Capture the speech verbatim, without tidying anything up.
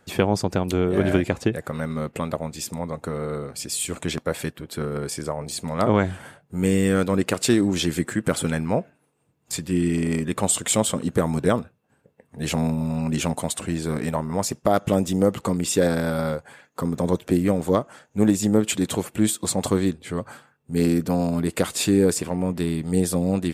différence en termes de yeah, au niveau des quartiers. Il y a quand même plein d'arrondissements, donc euh, c'est sûr que j'ai pas fait tous euh, ces arrondissements-là. Ouais. Mais euh, dans les quartiers où j'ai vécu personnellement, c'est des les constructions sont hyper modernes. Les gens les gens construisent énormément. C'est pas plein d'immeubles comme ici, à, comme dans d'autres pays on voit. Nous les immeubles tu les trouves plus au centre-ville, tu vois. Mais dans les quartiers, c'est vraiment des maisons, des